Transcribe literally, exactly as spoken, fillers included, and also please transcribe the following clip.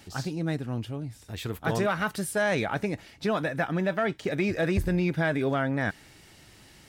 It's, I think you made the wrong choice. I should have gone. I do, I have to say. I think, do you know what, they're, they're, I mean, they're very cute. Are these, are these the new pair that you're wearing now?